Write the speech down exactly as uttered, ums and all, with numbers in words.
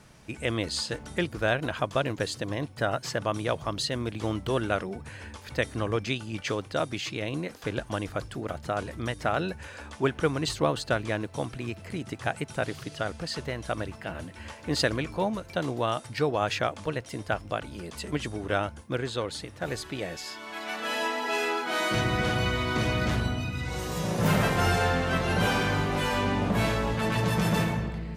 Emiss, il-Gvern ħabbar investiment ta' sebgħamija u ħamsin miljun dollaru f'teknoloġiji ġodda biex jgħin fil-manifattura tal-metall u l-Prim Ministru Awstraljan ikompli jikkritika it-tariffi tal-President Amerikan. Inselmilkom dan huwa ġewwa bulettin ta' aħbarijiet miġbura mir-riżorsi tal-S B S.